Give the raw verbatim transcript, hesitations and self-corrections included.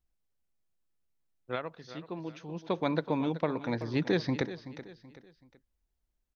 Claro que sí, con mucho gusto. Cuenta conmigo para lo que necesites. ¿En qué,